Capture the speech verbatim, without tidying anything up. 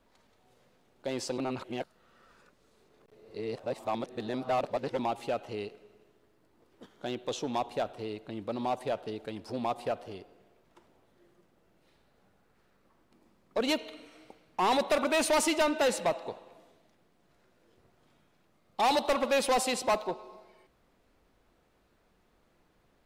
कई संगनन हकिया इस्लामत में लेमदार बदले माफिया थे, कहीं पशु माफिया थे, कहीं वन माफिया थे, कहीं भू माफिया थे। और ये आम उत्तर प्रदेशवासी जानता है इस बात को, आम उत्तर प्रदेशवासी इस बात को।